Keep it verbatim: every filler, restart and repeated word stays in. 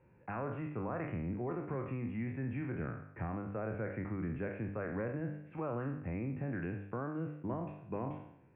Allergies to lidocaine or the proteins used in Juvederm. Common side effects include injection site redness, swelling, pain, tenderness, firmness, lumps, bumps,